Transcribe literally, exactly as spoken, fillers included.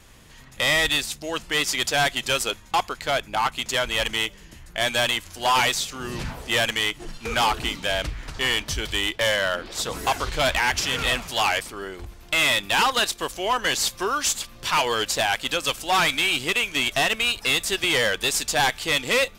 And his fourth basic attack, he does an uppercut, knocking down the enemy, and then he flies through the enemy, knocking them into the air. So uppercut action and fly through. And now let's perform his first power attack. He does a flying knee, hitting the enemy into the air. This attack can hit